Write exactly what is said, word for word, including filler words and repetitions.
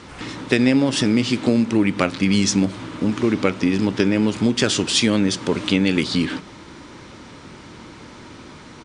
Tenemos en México un pluripartidismo, un pluripartidismo, tenemos muchas opciones por quién elegir.